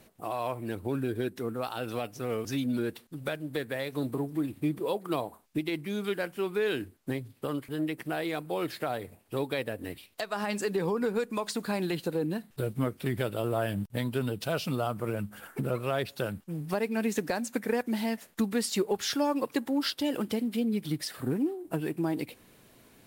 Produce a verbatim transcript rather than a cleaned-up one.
Oh, eine Hundehütte oder alles, was so sehen wird. Bewegung brauche ich auch noch. Wie der Dübel das so will. Nicht? Sonst sind die Kneier am Bollstein. So geht das nicht. Aber Heinz, in der Hundehütte magst du kein Licht drin, ne? Das mag ich halt allein. Hängt eine Taschenlampe drin. Das reicht dann. Was ich noch nicht so ganz begriffen habe, du bist hier abschlagen auf der Baustelle und dann werden hier Glücks früh. Also ich meine, ich